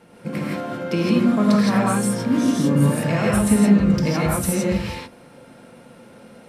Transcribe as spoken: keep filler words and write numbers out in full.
Den Podcast nur für Ärztinnen und Ärzte